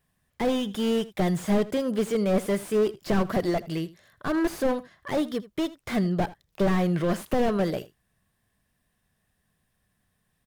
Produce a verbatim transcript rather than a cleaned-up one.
ꯑꯩꯒꯤ consulting business ꯑꯁꯤ ꯆꯥꯎꯈꯠꯂꯛꯂꯤ ꯑꯃꯁꯨꯡ ꯑꯩꯒꯤ ꯄꯤꯛ ꯊꯟꯕ ꯀ꯭ꯂꯥꯏꯟꯠ ꯔꯣꯁꯇꯔ ꯑꯃ ꯂꯩ꯫